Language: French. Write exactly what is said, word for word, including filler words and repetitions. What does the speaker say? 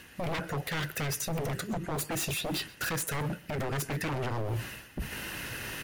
Il a pour caractéristique d'être hautement spécifique, très stable et de respecter l'environnement.